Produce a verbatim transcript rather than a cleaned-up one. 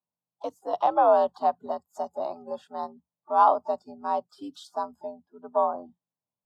It's the emerald tablet, said the Englishman, proud that he might teach something to the boy.